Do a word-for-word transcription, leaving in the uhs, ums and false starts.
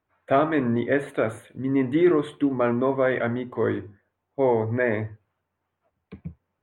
Tamen ni estas, mi ne diros du malnovaj amikoj, ho ne!